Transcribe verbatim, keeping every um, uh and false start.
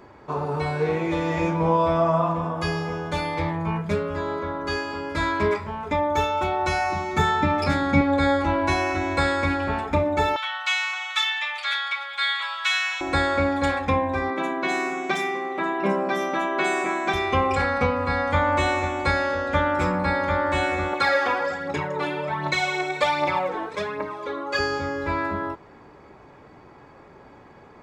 et moi.